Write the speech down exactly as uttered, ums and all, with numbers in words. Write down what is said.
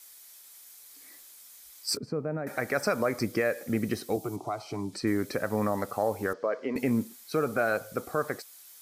So, so then I, I guess I'd like to get maybe just open question to to everyone on the call here, but in, in sort of the, the perfect